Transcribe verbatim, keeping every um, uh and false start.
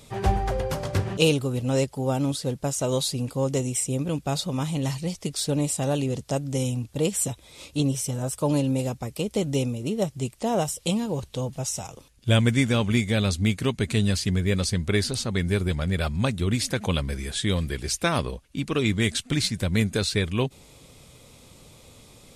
El gobierno de Cuba anunció el pasado cinco de diciembre un paso más en las restricciones a la libertad de empresa, iniciadas con el megapaquete de medidas dictadas en agosto pasado. La medida obliga a las micro, pequeñas y medianas empresas a vender de manera mayorista con la mediación del Estado y prohíbe explícitamente hacerlo